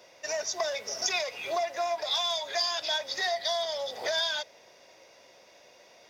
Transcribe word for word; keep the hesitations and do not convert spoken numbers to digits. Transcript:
That's my dick. Let go of, oh, God, my dick. Oh, God.